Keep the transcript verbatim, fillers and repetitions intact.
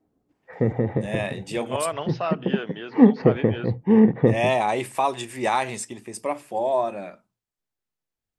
né, de alguns... Oh, não sabia mesmo, não sabia mesmo. É, aí fala de viagens que ele fez pra fora.